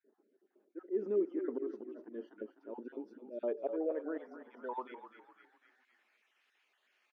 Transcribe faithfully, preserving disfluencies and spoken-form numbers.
There is no universal definition of intelligence, but everyone agrees on the ability